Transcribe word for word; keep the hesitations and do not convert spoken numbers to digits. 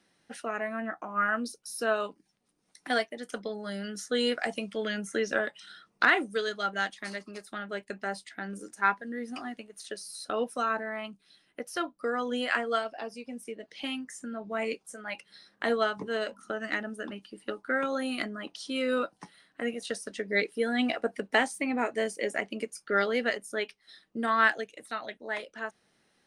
flattering on your arms. So I like that it's a balloon sleeve. I think balloon sleeves are, I really love that trend. I think it's one of like the best trends that's happened recently. I think it's just so flattering. It's so girly. I love, as you can see, the pinks and the whites, and like I love the clothing items that make you feel girly and like cute. I think it's just such a great feeling. But the best thing about this is I think it's girly, but it's like not like, it's not like light pastel.